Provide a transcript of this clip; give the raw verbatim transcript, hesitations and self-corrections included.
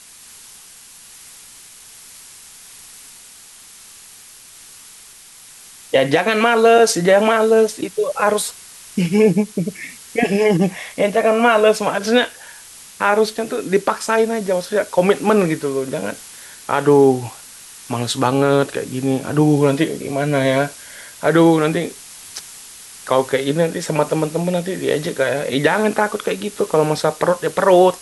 Ya jangan males, jangan males itu harus ya jangan males maksudnya harusnya tuh dipaksain aja maksudnya komitmen gitu loh. Jangan aduh males banget kayak gini. Aduh nanti gimana ya? Aduh nanti kalau kayak ini nanti sama teman-teman nanti diajak kayak eh jangan takut kayak gitu kalau masalah perut ya perut